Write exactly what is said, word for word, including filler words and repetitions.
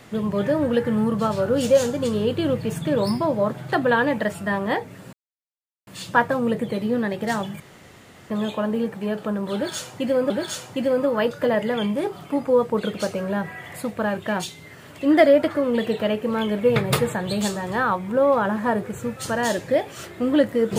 போது உங்களுக்கு நூறு ரூபாய் வரும். இதே வந்து நீங்க எண்பது ரூபாய்க்கு ரொம்ப வொர்த்தபிளான Dress தாங்க. பார்த்தா உங்களுக்கு தெரியும் நினைக்கிறேன். எங்க குழந்தைகளுக்கு வியர் பண்ணும்போது இது வந்து இது வந்து ஒயிட் கலர்ல வந்து பூ பூவா போட்டுருக்கு பாத்தீங்களா? சூப்பரா இருக்கா? இந்த ரேட்டுக்கு உங்களுக்கு கிடைக்குமாங்கிறது எனக்கு சந்தேகம் தாங்க. அவ்வளோ அழகா இருக்கு, சூப்பரா இருக்கு. உங்களுக்கு